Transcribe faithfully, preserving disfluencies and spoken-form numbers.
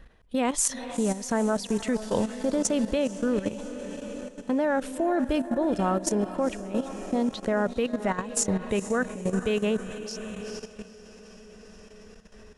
Yes, yes, I must be truthful. It is a big brewery. And there are four big bulldogs in the courtway, and there are big vats and big workmen and big aprons.